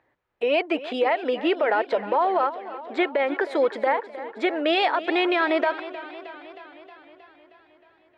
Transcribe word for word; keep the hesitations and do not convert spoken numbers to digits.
एह् दिक्खियै मिगी बड़ा चंभा होआ जे बैंक सोचदा ऐ जे में अपने ञ्याणे दा